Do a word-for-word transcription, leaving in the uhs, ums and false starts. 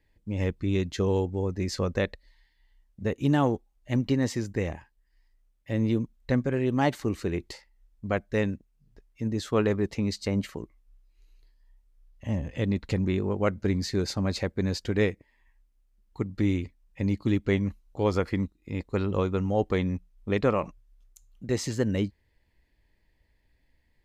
may happy a job or this or that. The inner emptiness is there, and you temporarily might fulfill it, but then in this world everything is changeful, and, and it can be what brings you so much happiness today could be an equally pain cause of in, equal or even more pain later on. This is the nature.